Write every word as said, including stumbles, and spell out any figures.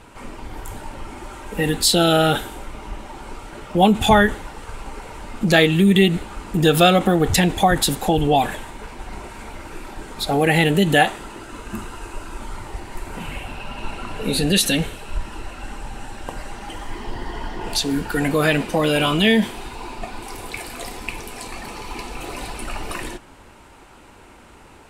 And it's uh, one part diluted developer with ten parts of cold water. So I went ahead and did that using this thing. So we're going to go ahead and pour that on there.